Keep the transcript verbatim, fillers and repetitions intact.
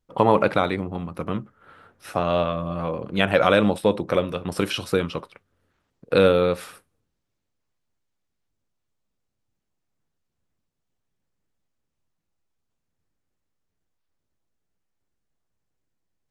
الإقامة والأكل عليهم هم، تمام. ف يعني هيبقى عليا المواصلات والكلام ده، مصاريف الشخصية مش أكتر. أه ف...